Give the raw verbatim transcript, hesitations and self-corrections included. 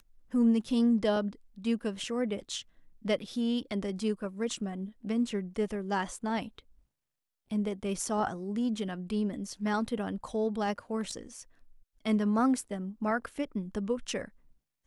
whom the king dubbed Duke of Shoreditch, that he and the Duke of Richmond ventured thither last night, and that they saw a legion of demons mounted on coal-black horses, and amongst them Mark Fytton the butcher,